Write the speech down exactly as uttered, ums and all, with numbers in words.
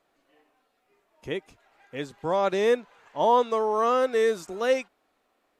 Kick is brought in. On the run is Lake.